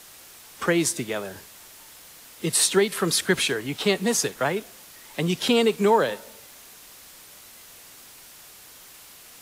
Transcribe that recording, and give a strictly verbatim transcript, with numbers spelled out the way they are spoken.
prays together. It's straight from Scripture. You can't miss it, right? And you can't ignore it.